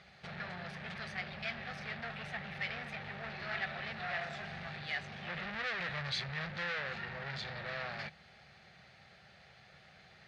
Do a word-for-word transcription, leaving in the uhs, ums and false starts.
estos alimentos, siendo que esas diferencias que hubo en toda la polémica de los últimos días? Lo primero, el reconocimiento, como bien señalaba